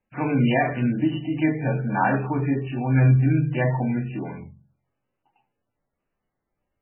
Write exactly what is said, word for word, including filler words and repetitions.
primär in wichtige Personalpositionen in der Kommission.